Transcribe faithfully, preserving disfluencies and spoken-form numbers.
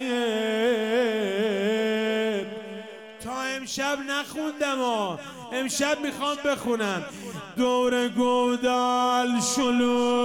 تا امشب نخوندم ها، امشب میخوام بخونم. دور گودال شلو